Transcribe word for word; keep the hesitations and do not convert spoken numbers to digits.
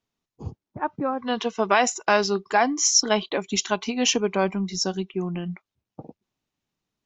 Der Abgeordnete verweist also ganz zu Recht auf die strategische Bedeutung dieser Regionen.